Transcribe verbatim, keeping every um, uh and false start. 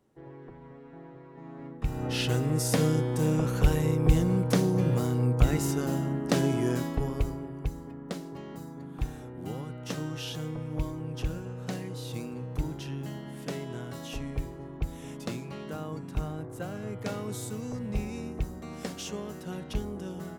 深色的海面涂满白色的月光，我出神望着海星不知飞哪去，听到他在告诉你说他真的